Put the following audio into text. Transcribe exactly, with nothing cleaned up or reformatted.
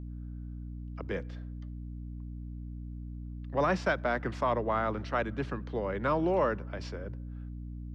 a bit. Well, I sat back and thought a while and tried a different ploy. Now, Lord, I said,